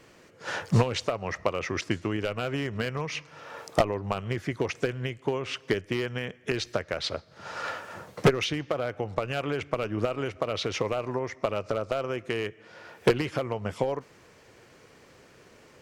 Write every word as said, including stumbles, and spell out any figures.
No estamos para sustituir a nadie, menos a los magníficos técnicos que tiene esta casa. Pero sí para acompañarles, para ayudarles, para asesorarlos, para tratar de que elijan lo mejor.